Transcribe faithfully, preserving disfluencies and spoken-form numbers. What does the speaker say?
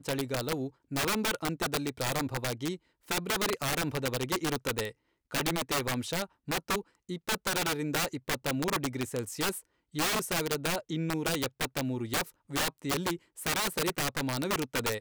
ಚಳಿಗಾಲವು November ಅಂತ್ಯದಲ್ಲಿ ಪ್ರಾರಂಭವಾಗಿ February ಆರಂಭದವರೆಗೆ ಇರುತ್ತದೆ. ಕಡಿಮೆ ತೇವಾಂಶ ಮತ್ತು ಇಪ್ಪತ್ತೆರಡರಿಂದ ಇಪ್ಪತ್ತ ಮೂರು ಡಿಗ್ರಿ ಸೆಲ್ಸಿಯಸ್ (ಏಳು ಸಾವಿರದ ಇನ್ನೂರ ಎಪ್ಪತ್ತ ಮೂರು ಎಫ್) ವ್ಯಾಪ್ತಿಯಲ್ಲಿ ಸರಾಸರಿ ತಾಪಮಾನವಿರುತ್ತದೆ.